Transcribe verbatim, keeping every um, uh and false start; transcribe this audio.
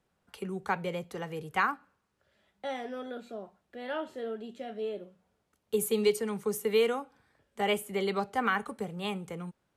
Che Luca abbia detto la verità? Eh, non lo so, però se lo dice è vero. E se invece non fosse vero? Daresti delle botte a Marco per niente, non